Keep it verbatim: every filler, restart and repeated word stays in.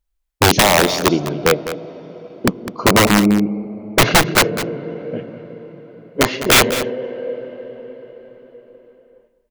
의사 아저씨들이 있는데 그분